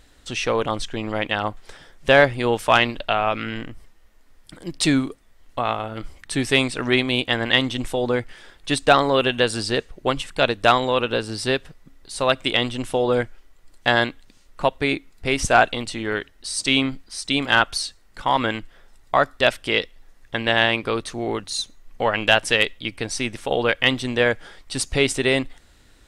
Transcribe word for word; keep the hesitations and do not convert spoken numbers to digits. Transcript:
to show it on screen right now. There you will find um, two uh, two things, a README and an engine folder. Just download it as a zip. Once you've got it downloaded as a zip, select the engine folder and copy paste that into your Steam, Steam Apps, Common, ArcDevKit, and then go towards, or and that's it. You can see the folder engine there. Just paste it in.